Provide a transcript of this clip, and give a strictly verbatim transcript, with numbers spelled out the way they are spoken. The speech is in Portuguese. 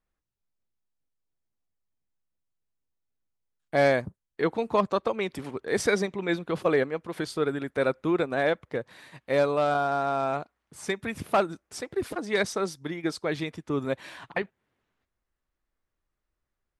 É, eu concordo totalmente. Esse exemplo mesmo que eu falei, a minha professora de literatura na época, ela sempre, faz, sempre fazia essas brigas com a gente e tudo, né? Aí